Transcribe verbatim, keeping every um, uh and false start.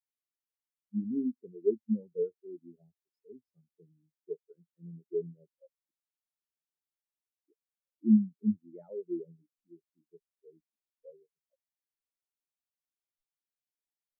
unique and original, therefore you have to say something different. And in a game like that, in, in reality, only two or three different ways you can play it.